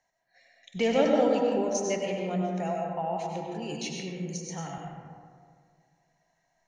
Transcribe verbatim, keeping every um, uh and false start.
There are no reports that anyone fell off the bridge during this time.